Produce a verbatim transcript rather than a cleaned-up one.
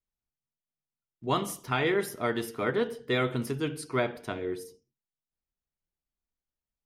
Once tires are discarded, they are considered scrap tires.